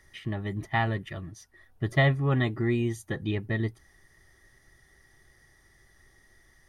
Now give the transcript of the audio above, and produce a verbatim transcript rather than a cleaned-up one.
of intelligence, but everyone agrees that the ability